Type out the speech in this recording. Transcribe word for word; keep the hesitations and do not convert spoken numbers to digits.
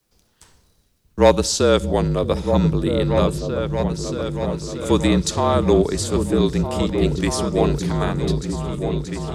Rather serve one another humbly in love, for the entire law is fulfilled in keeping this one command.